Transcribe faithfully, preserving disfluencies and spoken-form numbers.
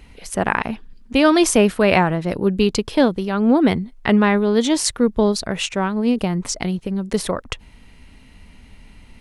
said I. The only safe way out of it would be to kill the young woman, and my religious scruples are strongly against anything of the sort.